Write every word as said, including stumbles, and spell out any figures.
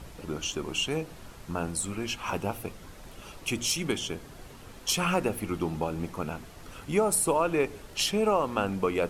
داشته باشه منظورش هدفه که چی بشه، چه هدفی رو دنبال میکنم، یا سوال چرا من باید